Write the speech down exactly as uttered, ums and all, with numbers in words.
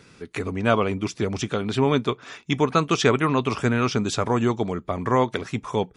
que dominaba la industria musical en ese momento, y por tanto se abrieron otros géneros en desarrollo como el punk rock, el hip hop